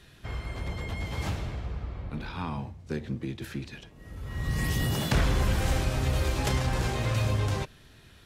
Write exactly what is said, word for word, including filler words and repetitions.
and how they can be defeated.